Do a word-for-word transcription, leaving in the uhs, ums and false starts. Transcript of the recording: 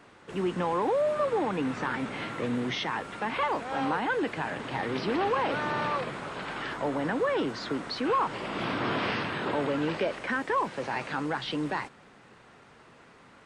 You ignore all the warning signs, then you shout for help when my undercurrent carries you away. Or when a wave sweeps you off. Or when you get cut off as I come rushing back.